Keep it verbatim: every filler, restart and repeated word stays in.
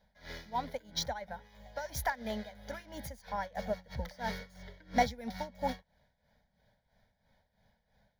one for each diver, both standing at three metres high above the pool surface, measuring four point